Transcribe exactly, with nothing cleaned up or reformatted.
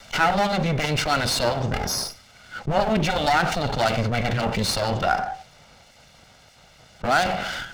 How long have you been trying to solve this? What would your life look like if we could help you solve that? Right?